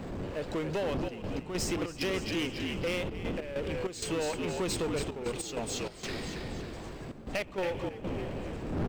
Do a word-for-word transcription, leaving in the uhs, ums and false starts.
eh, coinvolti in questi progetti e eh, in questo, in questo percorso. Ecco,